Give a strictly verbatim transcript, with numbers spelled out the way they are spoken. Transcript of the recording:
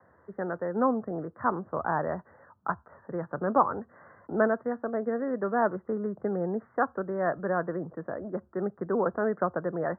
Vi känner att det är någonting vi kan, så är det att resa med barn. Men att resa med gravid och bebis är lite mer nischat, och det berörde vi inte så jättemycket då, utan vi pratade mer